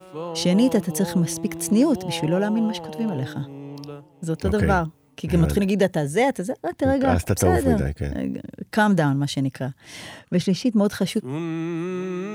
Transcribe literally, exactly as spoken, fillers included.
שנית, אתה צריך מספיק צניעות בשביל לא להאמין מה שכותבים עליך. זה אותו דבר. כי גם מתחיל להגיד, אתה זה, אתה זה, אתה רגע, בסדר. calm down, מה שנקרא. ושלישית, מאוד חשוב.